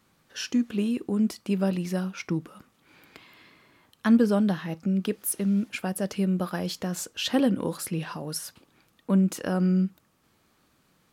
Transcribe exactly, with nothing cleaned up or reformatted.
Stübli und die Walliser Stube. An Besonderheiten gibt es im Schweizer Themenbereich das Schellenursli-Haus. Und ähm,